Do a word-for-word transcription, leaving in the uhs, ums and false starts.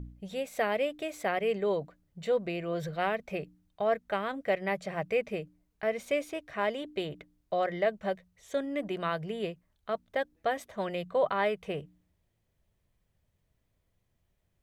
ये सारे के सारे लोग, जो बेरोज़गार थे, और काम करना चाहते थे, अरसे से खाली पेट, और लगभग सुन्न दिमाग लिए, अब तक पस्त होने को आए थे।